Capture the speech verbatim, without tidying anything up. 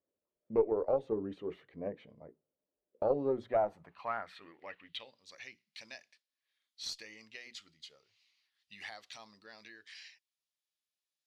but we're also a resource for connection. Like all of those guys at the class, so like we told them, it was like, hey, connect, stay engaged with each other. You have common ground here.